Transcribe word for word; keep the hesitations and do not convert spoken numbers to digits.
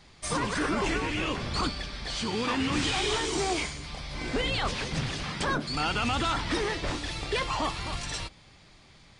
まだまだ。